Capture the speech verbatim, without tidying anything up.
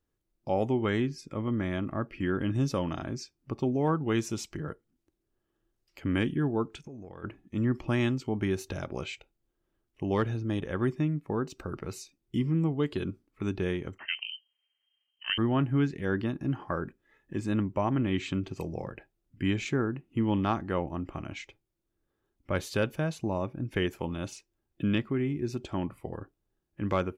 All the ways of a man are pure in his own eyes, but the Lord weighs the spirit. Commit your work to the Lord, and your plans will be established. The Lord has made everything for its purpose, even the wicked for the day of trouble. Everyone who is arrogant in heart is an abomination to the Lord. Be assured he will not go unpunished. By steadfast love and faithfulness, iniquity is atoned for, and by the